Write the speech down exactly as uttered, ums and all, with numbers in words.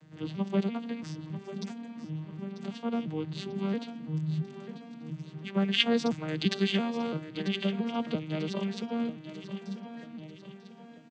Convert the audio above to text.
Das noch weiter nach links. Das war dann wohl zu weit. Ich meine, scheiß auf meine Dietriche, aber wenn ich dann wohl hab, dann wäre das auch nicht so geil.